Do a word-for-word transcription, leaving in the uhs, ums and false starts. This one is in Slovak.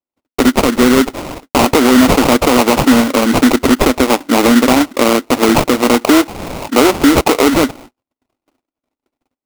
deväť a táto vojna sa začala vlastne, myslím, že tridsiateho novembra toho istého roku. Bolo Fínsko od